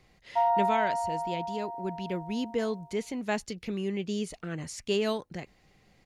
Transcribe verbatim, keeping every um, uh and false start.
Navarra says the idea would be to rebuild disinvested communities on a scale that